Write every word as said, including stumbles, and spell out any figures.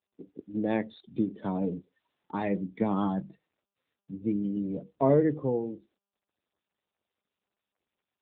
next because I've got the articles